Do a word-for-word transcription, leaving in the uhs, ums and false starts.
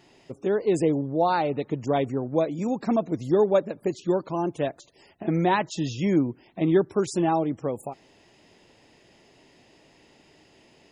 If there is a why that could drive your what, you will come up with your what that fits your context and matches you and your personality profile.